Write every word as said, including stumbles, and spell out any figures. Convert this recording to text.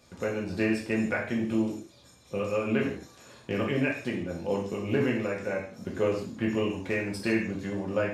Independence Days came back into uh, uh, living, you know, enacting them or living like that, because people who came and stayed with you would like